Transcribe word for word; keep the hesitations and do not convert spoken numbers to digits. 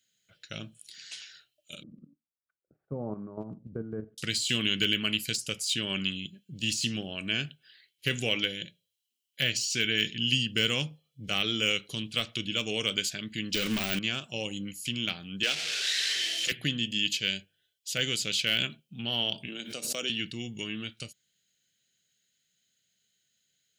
okay. sono delle espressioni o delle manifestazioni di Simone che vuole essere libero dal contratto di lavoro, ad esempio in Germania o in Finlandia, e quindi dice: sai cosa c'è? Mo mi metto a fare YouTube o mi metto a